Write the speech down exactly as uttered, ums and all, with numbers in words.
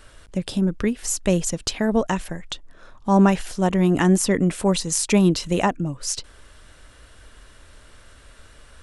There came a brief space of terrible effort, all my fluttering, uncertain forces strained to the utmost.